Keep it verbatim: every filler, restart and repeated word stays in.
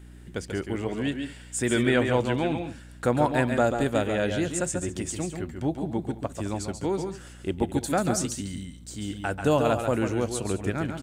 Parce qu'aujourd'hui, c'est le meilleur joueur du monde. Comment Mbappé va réagir? Ça, c'est des questions que beaucoup, beaucoup de partisans se posent et beaucoup de fans aussi qui, qui adorent à la fois le joueur sur le terrain,